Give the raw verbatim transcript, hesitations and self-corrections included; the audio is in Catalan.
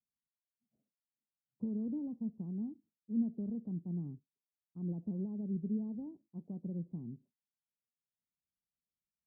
Corona la façana una torre campanar, amb la teulada vidriada a quatre vessants.